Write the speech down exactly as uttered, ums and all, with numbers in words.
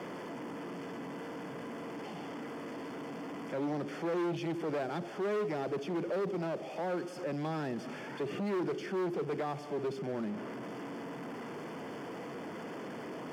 God, we want to praise you for that. I pray, God, that you would open up hearts and minds to hear the truth of the gospel this morning.